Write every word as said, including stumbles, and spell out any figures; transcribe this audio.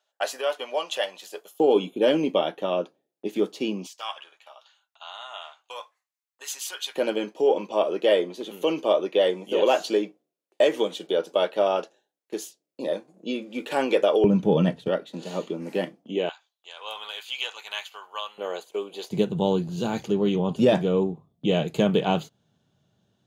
Actually, there has been one change, is that before you could only buy a card if your team started with a card. Ah. But this is such a kind of important part of the game, such a mm. fun part of the game, that, yes. well, actually, everyone should be able to buy a card, because, you know, you, you can get that all-important extra action to help you in the game. Yeah. Yeah, well, I mean, like, if you get, like, an extra run or a throw just to get the ball exactly where you want it yeah. to go, yeah, it can be absolutely...